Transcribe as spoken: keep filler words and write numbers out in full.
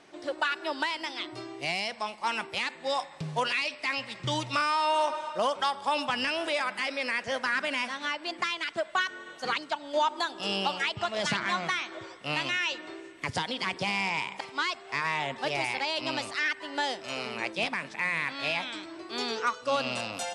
thưa bạc nhau mẹ năng à ê bong con là bẹp bộ ôn ấy tăng bị tụt mau lột đọt không và nắng về ở đây miền nào thưa bà bên này là ngày bên tay nào thưa bắp sẽ lạnh trong ngọt nâng còn ai có lạnh không này là ngày à sợ đi đà chè mấy mấy chút sẽ đây nhưng mà sát tình mơ chế bằng sát kẹt ọc côn